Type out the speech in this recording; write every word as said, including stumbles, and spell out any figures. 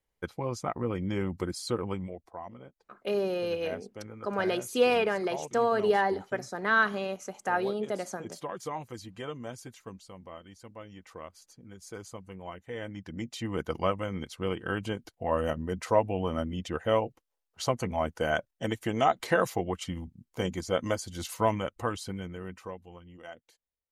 Well, it's not really new, but it's certainly more prominent eh, than it has been in the como la past. hicieron, la historia, los personajes, está bien interesante. It starts off as you get a message from somebody, somebody you trust, and it says something like, hey, I need to meet you at eleven, and it's really urgent, or I'm in trouble and I need your help, or something like that. And if you're not careful, what you think is that message is from that person and they're in trouble and you act